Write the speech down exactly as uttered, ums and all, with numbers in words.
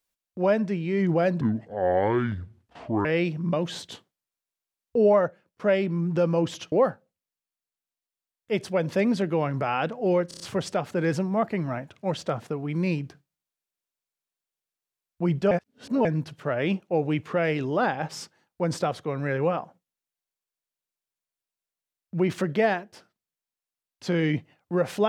When do you, when do I pray most? Or pray the most for? It's when things are going bad, or it's for stuff that isn't working right, or stuff that we need. We don't know when to pray, or we pray less when stuff's going really well. We forget to reflect